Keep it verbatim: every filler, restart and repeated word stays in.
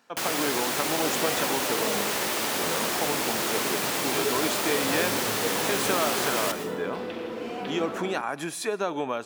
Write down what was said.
팔구일공 단문은 오십 원, 장문 백 원, 콩은 공짜고요. 오늘 노이스데이의 캐서라세라인데요. 이 열풍이 아주 세다고 말씀.